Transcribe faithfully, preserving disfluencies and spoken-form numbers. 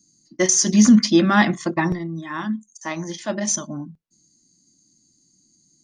dass zu diesem Thema im vergangenen Jahr zeigen sich Verbesserungen.